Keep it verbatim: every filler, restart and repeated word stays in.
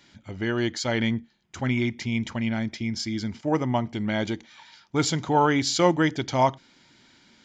a very exciting twenty eighteen twenty nineteen season for the Moncton Magic. Listen, Corey, so great to talk.